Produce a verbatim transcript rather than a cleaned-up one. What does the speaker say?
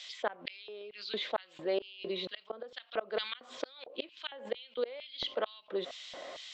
saberes, os fazeres, levando essa programação e fazendo eles próprios